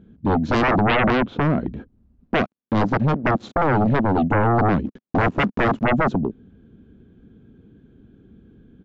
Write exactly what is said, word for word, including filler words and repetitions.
They examined the road outside, but as it had been snowing heavily during the night, no footprints were visible.